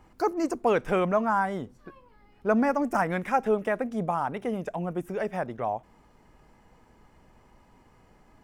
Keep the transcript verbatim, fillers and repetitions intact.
ก็นี่จะเปิดเทอมแล้วไงแล้วแม่ต้องจ่ายเงินค่าเทอมแกตั้งกี่บาทนี่แกยังจะเอาเงินไปซื้อ ไอแพด อีกเหรอ